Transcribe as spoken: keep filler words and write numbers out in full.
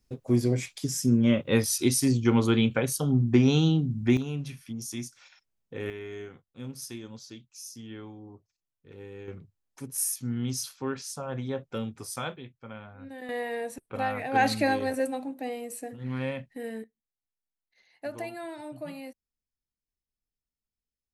coisa, eu acho que sim, é, é- esses idiomas orientais são bem, bem difíceis. É, eu não sei, eu não sei se eu é, putz, me esforçaria tanto, sabe? Para Né, para será- eu acho que algumas aprender. vezes não compensa. Não é É. Eu igual. tenho um Uhum. conhecido.